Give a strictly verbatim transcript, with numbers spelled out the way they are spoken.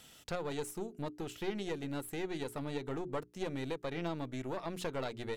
ವಯಸ್ಸು ಮತ್ತು ಶ್ರೇಣಿಯಲ್ಲಿನ ಸೇವೆಯ ಸಮಯಗಳು ಬಡ್ತಿಯ ಮೇಲೆ ಪರಿಣಾಮ ಬೀರುವ ಅಂಶಗಳಾಗಿವೆ.